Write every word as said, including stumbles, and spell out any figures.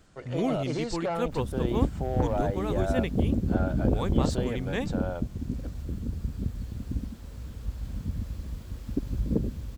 মোৰ হিন্দী পৰীক্ষাৰ প্ৰশ্নখন শুদ্ধ কৰা হৈছে নেকি? মই পাছ কৰিমনে?